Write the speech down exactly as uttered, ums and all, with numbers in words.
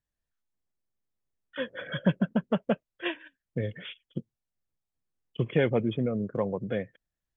네, 좋- 좋게 봐주시면 그런 건데,